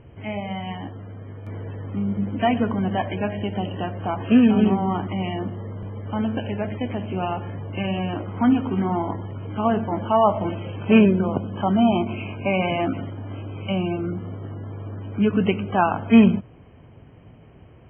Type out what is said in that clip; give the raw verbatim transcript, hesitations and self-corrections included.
えー、大学の学生たちだった。うんうん、あの、えー、あの学生たちは、えー、翻訳のパワーポイント、パワーポイントのため、えーえー、よくできた。うん